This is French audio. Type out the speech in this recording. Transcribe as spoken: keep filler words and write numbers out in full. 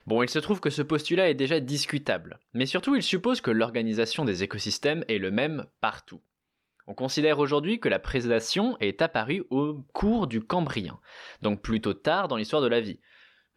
Bon, il se trouve que ce postulat est déjà discutable, mais surtout il suppose que l'organisation des écosystèmes est le même partout. On considère aujourd'hui que la prédation est apparue au cours du Cambrien, donc plutôt tard dans l'histoire de la vie.